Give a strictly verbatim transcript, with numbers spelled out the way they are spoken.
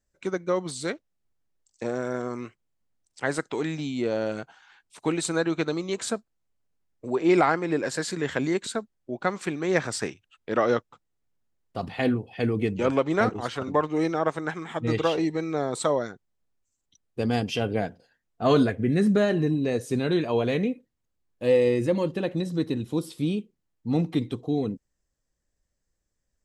كده تجاوب ازاي؟ آم، عايزك تقول لي آه، في كل سيناريو كده مين يكسب، وايه العامل الاساسي اللي يخليه يكسب، وكم في المية خسائر. ايه رأيك؟ طب حلو، حلو جدا، يلا بينا، حلو عشان السؤال ده. برضو ايه نعرف ان احنا نحدد ماشي، رأي بينا سوا يعني. تمام شغال. اقول لك بالنسبه للسيناريو الاولاني، آه زي ما قلت لك نسبه الفوز فيه ممكن تكون